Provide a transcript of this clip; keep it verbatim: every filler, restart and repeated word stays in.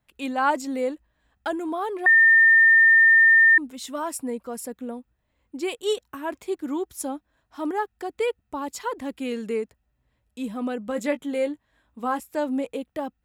इलाज लेल अनुमान हम विश्वास नहि कऽ सकलहुँ जे ई आर्थिक रूपसँ हमरा कतेक पाछाँ धकेल देत। ई हमर बजट लेल वास्तवमे एकटा